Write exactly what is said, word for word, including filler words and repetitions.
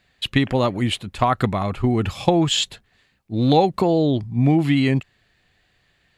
people that we used to talk about who would host local movie in